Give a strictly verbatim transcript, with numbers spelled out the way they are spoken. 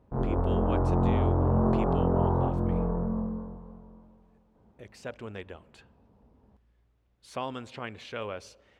people what to do, people won't love me. Except when they don't. Solomon's trying to show us